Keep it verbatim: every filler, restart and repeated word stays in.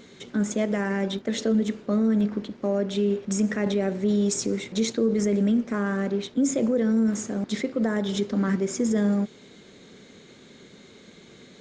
ansiedade, transtorno de pânico que pode desencadear vícios, distúrbios alimentares, insegurança, dificuldade de tomar decisão.